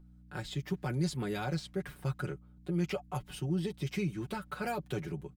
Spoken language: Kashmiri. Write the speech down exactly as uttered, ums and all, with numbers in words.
اسہ چھ پننس معیارس پیٹھ فخر تہٕ مےٚ چھ افسوس ز ژےٚ چھُے یوٗتاہ خراب تجربہٕ۔